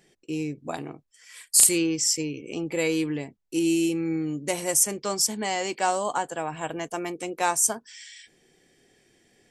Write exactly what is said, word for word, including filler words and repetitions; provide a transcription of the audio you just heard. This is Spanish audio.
Y bueno, sí, sí, increíble. Y mm, desde ese entonces me he dedicado a trabajar netamente en casa.